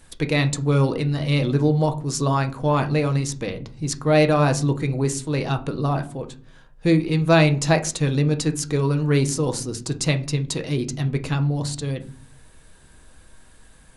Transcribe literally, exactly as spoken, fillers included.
began to whirl in the air. Little Mok was lying quietly on his bed, his great eyes looking wistfully up at Lightfoot, who in vain taxed her limited skill and resources to tempt him to eat and become more sturdy.